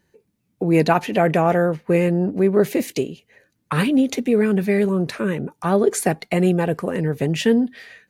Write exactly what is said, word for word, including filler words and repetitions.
we adopted our daughter when we were fifty. I need to be around a very long time. I'll accept any medical intervention